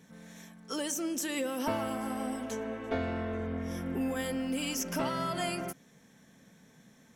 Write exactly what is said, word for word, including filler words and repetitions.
Listen to your heart when he's calling.